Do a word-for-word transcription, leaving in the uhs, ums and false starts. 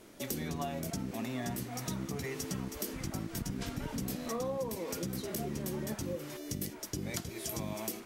If you like onion, put it. Oh, it should be done that way. Make this one.